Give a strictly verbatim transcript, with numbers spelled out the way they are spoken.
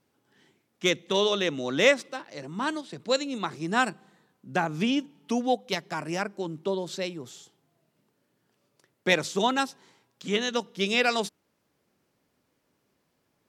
que todo le molesta. Hermanos, se pueden imaginar, David tuvo que acarrear con todos ellos. Personas, ¿quién eran los